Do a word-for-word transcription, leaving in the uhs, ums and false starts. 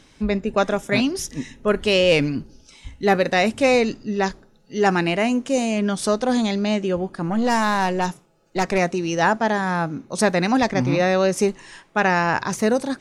veinticuatro frames, porque la verdad es que la, la manera en que nosotros en el medio buscamos la, la, la creatividad para, o sea, tenemos la creatividad, uh-huh. debo decir, para hacer otras